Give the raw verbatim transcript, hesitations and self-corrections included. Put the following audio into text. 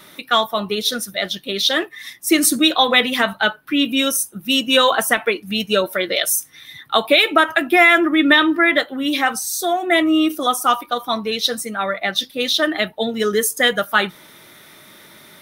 typical foundations of education, since we already have a previous video, a separate video for this. Okay, but again, remember that we have so many philosophical foundations in our education. I've only listed the five